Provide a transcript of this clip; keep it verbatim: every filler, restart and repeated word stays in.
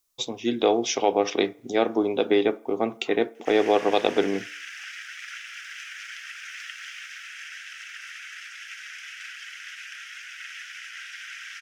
Соң җил-давыл чыга башлый, яр буенда бәйләп куйган кәрәп кая барырга да белми.